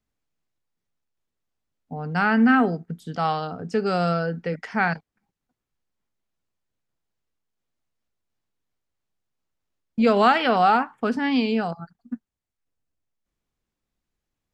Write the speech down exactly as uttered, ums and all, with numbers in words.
哦，那那我不知道了，这个得看。有啊有啊，佛山也有啊。